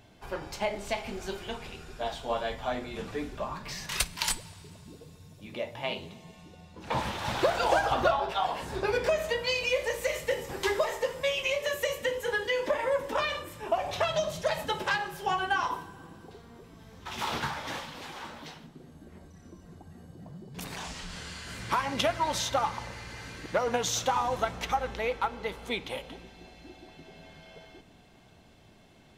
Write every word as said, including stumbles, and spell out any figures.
From ten seconds of looking. That's why they pay me the big bucks. You get paid. Oh, no, no. Request immediate assistance! Request immediate assistance and a new pair of pants! I cannot stress the pants one enough! I'm General Stahl, known as Stahl the currently undefeated.